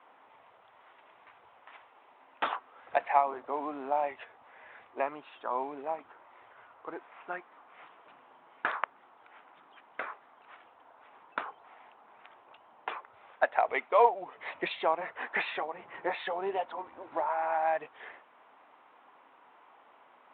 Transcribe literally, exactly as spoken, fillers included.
That's how it goes like. Let me show like. But it's like. That's how it go. You shorty, you shorty, you shorty. That's how you ride.